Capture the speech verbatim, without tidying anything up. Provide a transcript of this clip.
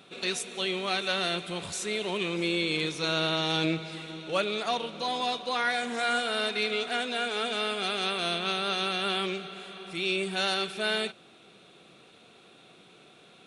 القسط ولا تخسروا الميزان والأرض وضعها للأنام فيها فاكهة